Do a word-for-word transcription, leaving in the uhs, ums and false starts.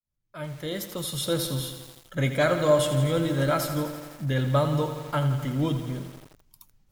Ante estos sucesos, Ricardo asumió el liderazgo del bando anti-Woodville.